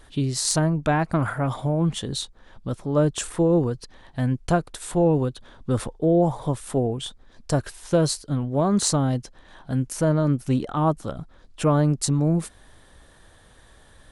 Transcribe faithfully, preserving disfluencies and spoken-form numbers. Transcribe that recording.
She sank back on her haunches, with lurch forward, and tugged forward with all her force, tugged first on one side and then on the other, trying to move